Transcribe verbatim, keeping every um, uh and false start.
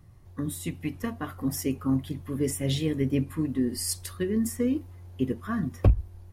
On supputa par conséquent qu'il pouvait s'agir des dépouilles de Struensee et de Brandt.